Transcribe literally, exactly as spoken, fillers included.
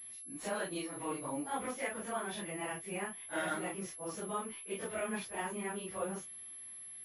celé dni sme boli vonku. No proste ako celá naša generácia, takým spôsobom. Je to porovnáš s prázdninami tvojho